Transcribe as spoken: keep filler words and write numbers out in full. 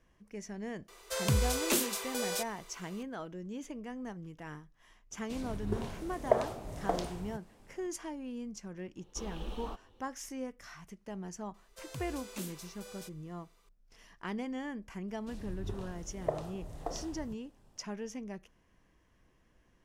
께서는 단감을 볼 때마다 장인 어른이 생각납니다. 장인 어른은 해마다 가을이면 큰 사위인 저를 잊지 않고 박스에 가득 담아서 택배로 보내주셨거든요. 아내는 단감을 별로 좋아하지 않으니 순전히 저를 생각해